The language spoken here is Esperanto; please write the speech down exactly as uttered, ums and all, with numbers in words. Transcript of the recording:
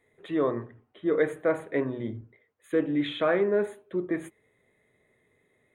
tion, kio estas en li, sed li ŝajnas tute